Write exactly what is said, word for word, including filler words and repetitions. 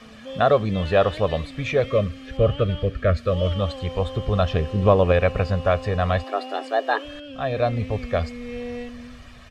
Na rovinu s Jaroslavom Spišiakom, športový podcast o možnosti postupu našej futbalovej reprezentácie na majstrovstvá sveta, aj ranný podcast.